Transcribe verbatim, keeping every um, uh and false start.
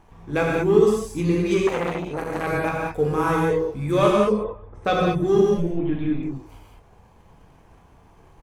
Lagos ina wiye kadi Rakaranga ko maayo yoɗɗo sabu goomu ngu jogii ɗum